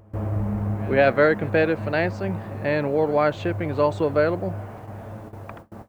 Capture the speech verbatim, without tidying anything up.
We have very competitive financing, and worldwide shipping is also available.